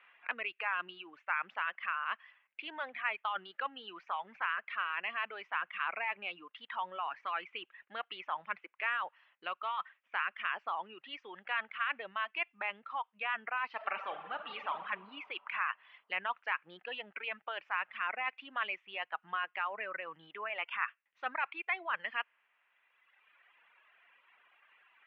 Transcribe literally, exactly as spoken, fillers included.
อเมริกามีอยู่สามสาขาที่เมืองไทยตอนนี้ก็มีอยู่สองสาขานะคะโดยสาขาแรกเนี่ยอยู่ที่ทองหล่อซอยสิบเมื่อปีสองพันสิบเก้าแล้วก็สาขาสองอยู่ที่ศูนย์การค้าเดอะมาร์เก็ตแบงคอกย่านราชประสงค์เมื่อปีสองพันยี่สิบค่ะและนอกจากนี้ก็ยังเตรียมเปิดสาขาแรกที่มาเลเซียกับมาเก๊าเร็วๆนี้ด้วยแหละค่ะสำหรับที่ไต้หวันนะคะ